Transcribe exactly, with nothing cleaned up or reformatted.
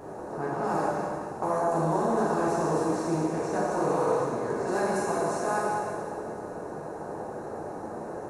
My five are among the highest levels we've seen except for the last few years. So that means like the sky